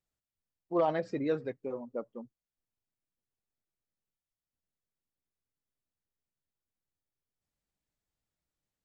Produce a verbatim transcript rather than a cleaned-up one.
पुराने सीरियल्स देखते हो मतलब तुम?